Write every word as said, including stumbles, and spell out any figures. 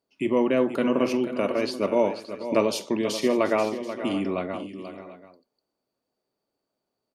i veureu que no resulta res de bo de l'espoliació legal i il·legal.